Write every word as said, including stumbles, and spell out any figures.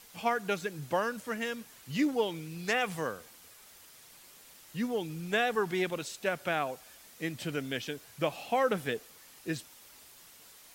heart doesn't burn for him, you will never, you will never be able to step out into the mission. The heart of it is